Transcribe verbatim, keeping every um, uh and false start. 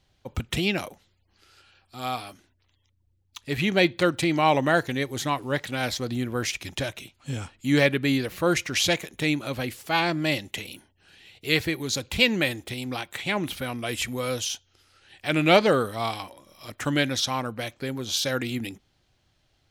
Patino. Uh, if you made third team All-American, it was not recognized by the University of Kentucky. Yeah. You had to be either first or second team of a five-man team. If it was a ten-man team like Helms Foundation was, and another uh, a tremendous honor back then was a Saturday evening